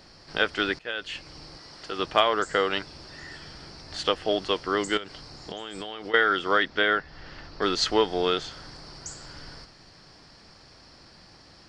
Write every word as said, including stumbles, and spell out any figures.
after the catch to the powder coating. Stuff holds up real good. The only, the only wear is right there where the swivel is.